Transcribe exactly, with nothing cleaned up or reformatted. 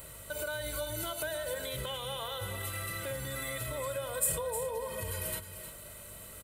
Traigo una penita en mi corazón.